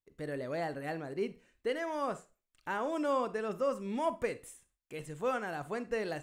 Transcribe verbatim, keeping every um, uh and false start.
pero le voy al Real Madrid. Tenemos a uno de los dos Muppets que se fueron a la fuente de la